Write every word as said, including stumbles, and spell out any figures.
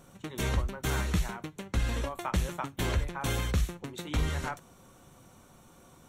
ที่หนึ่งคนมากๆเลยครับก็ฝากเนื้อฝากตัวด้วยครับผมชิงนะครับ